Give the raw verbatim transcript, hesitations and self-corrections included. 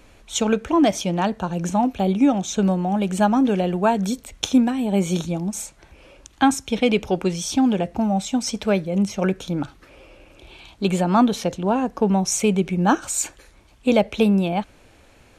Sur le plan national, par exemple, a lieu en ce moment l'examen de la loi dite Climat et résilience, inspirée des propositions de la Convention citoyenne sur le climat. L'examen de cette loi a commencé début mars et la plénière